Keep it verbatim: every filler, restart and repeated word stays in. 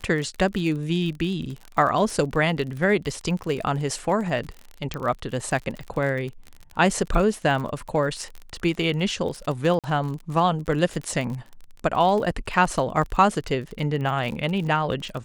Doctors W V B are also branded very distinctly on his forehead, interrupted a second equerry. I suppose them, of course, to be the initials of Wilhelm von Berlifitzing, but all at the castle are positive in denying any knowledge of